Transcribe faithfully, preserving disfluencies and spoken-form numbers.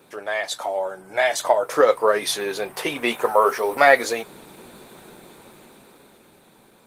for NASCAR and NASCAR truck races and T V commercials, magazines.